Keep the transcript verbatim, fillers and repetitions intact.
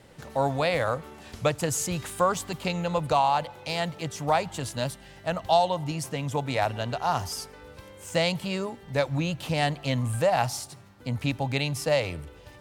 or where, but to seek first the kingdom of God and its righteousness, and all of these things will be added unto us. Thank you that we can invest in people getting saved.